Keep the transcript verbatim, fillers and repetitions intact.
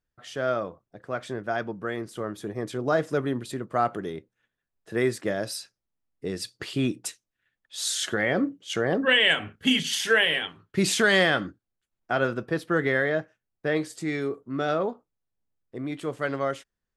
Show, a collection of valuable brainstorms to enhance your life, liberty, and pursuit of property. Today's guest is Pete Schramm. Schramm? Schramm. Pete Schramm. Pete Schramm, out of the Pittsburgh area. Thanks to Mo, a mutual friend of ours,